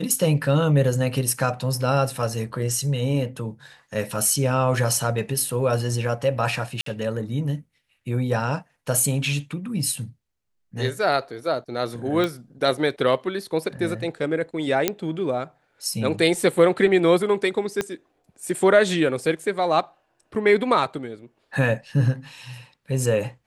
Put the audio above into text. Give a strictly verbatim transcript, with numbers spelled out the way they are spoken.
Eles têm câmeras, né, que eles captam os dados, fazem reconhecimento, é, facial, já sabe a pessoa, às vezes já até baixa a ficha dela ali, né? E o I A tá ciente de tudo isso, né? Exato, exato. Nas É, ruas das metrópoles, com certeza é, tem câmera com I A em tudo lá. Não sim. tem, se você for um criminoso, não tem como você se, se foragir, a não ser que você vá lá pro meio do mato mesmo. É. Pois é.